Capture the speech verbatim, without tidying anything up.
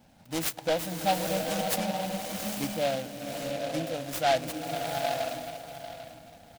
This doesn't come with an E T because these are decided